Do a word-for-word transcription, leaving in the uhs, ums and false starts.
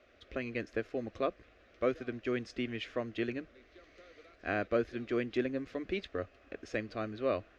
playing against their former club. Both of them joined Stevenage from Gillingham. Uh, both of them joined Gillingham from Peterborough at the same time as well.